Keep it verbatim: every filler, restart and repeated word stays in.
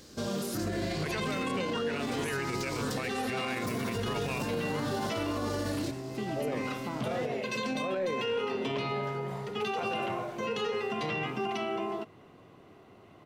I guess I was still working on the theory that that was Mike's guy and then when he drove up.